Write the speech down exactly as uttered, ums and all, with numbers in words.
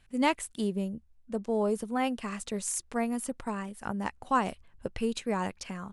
The next evening, the boys of Lancaster spring a surprise on that quiet but patriotic town.